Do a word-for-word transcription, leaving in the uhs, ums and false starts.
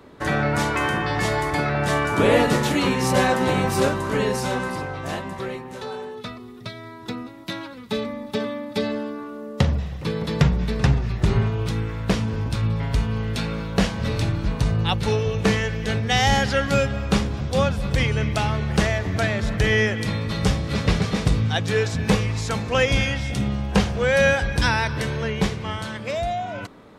Where the trees have leaves of prisms and break the line. I pulled into Nazareth, was feeling about half past dead. I just need some place where I can lay my head.